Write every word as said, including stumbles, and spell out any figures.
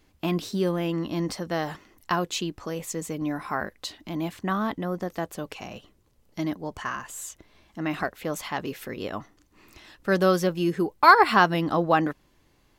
and healing into the ouchy places in your heart. And if not, know that that's okay, and it will pass. And my heart feels heavy for you. For those of you who are having a wonderful